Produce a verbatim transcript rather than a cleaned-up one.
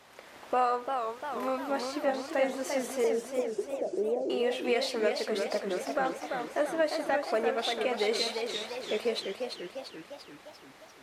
Bo, bo właściwie tutaj jest dosyć i już wyjaśnię, dlaczego się tak nazywa. Nazywa się tak, ponieważ kiedyś, jak jeszcze